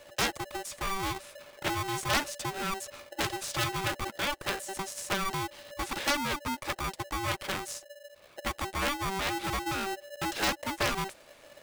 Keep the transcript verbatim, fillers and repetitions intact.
That happens far off, and in these last two rounds, we can start developing outcasts as a society if it had not been coupled with the workhouse. But the boy will not have a mom and can't be valid.